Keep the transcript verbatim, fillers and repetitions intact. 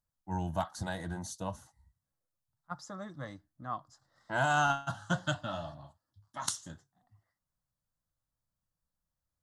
we're all vaccinated and stuff? Absolutely not. Ah, bastard.